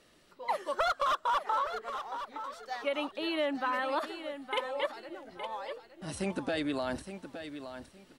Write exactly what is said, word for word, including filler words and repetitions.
Getting eaten by a lion. I don't know why. I think the baby lion. I think the baby lion. I think the